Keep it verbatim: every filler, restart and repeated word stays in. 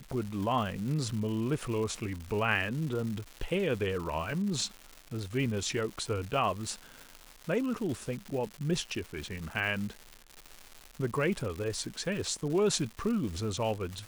upward lines mellifluously bland, and pair their rhymes, as Venus yokes her doves, they little think what mischief is in hand. The greater their success, the worse it proves, as Ovid's